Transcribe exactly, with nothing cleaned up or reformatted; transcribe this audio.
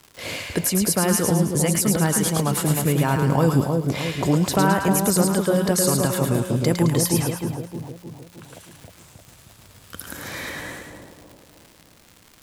beziehungsweise um sechsunddreißig Komma fünf Milliarden Euro. Grund war insbesondere das Sondervermögen der Bundeswehr.